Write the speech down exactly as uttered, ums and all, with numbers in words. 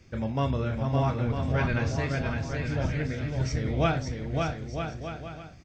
And my mama, like, I'm walking with a friend, and I say, and I say, you won't hear me. I say, what? I say, what? What? What? What?